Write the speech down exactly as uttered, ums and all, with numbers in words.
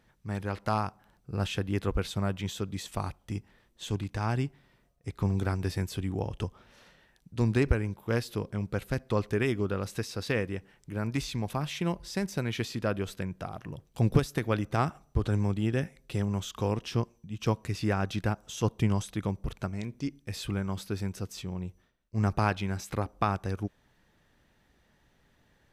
ma in realtà lascia dietro personaggi insoddisfatti, solitari e con un grande senso di vuoto. Don Draper in questo è un perfetto alter ego della stessa serie, grandissimo fascino senza necessità di ostentarlo. Con queste qualità potremmo dire che è uno scorcio di ciò che si agita sotto i nostri comportamenti e sulle nostre sensazioni. Una pagina strappata e rubata